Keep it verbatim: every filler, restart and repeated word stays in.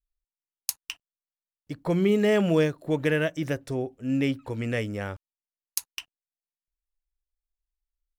ikũmi na ĩmwe kuongerera ithatũ nĩ ikũmi na inya.